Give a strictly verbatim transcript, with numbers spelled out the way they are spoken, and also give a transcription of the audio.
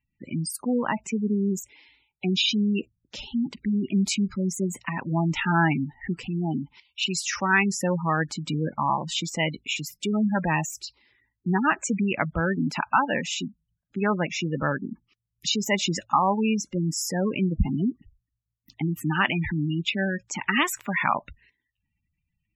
in school activities, and she can't be in two places at one time. Who can? She's trying so hard to do it all. She said she's doing her best not to be a burden to others. She feels like she's a burden. She said she's always been so independent, and it's not in her nature to ask for help.